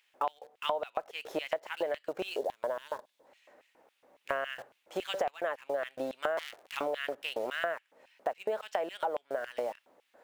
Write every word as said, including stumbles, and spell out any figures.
เอาเอาแบบว่าเคลียร์ชัดๆเลยนะคือพี่อึดอัดมานานละนาพี่เข้าใจว่านาทำงานดีมากทำงานเก่งมากแต่พี่ไม่เข้าใจเรื่องอารมณ์นาเลยอะ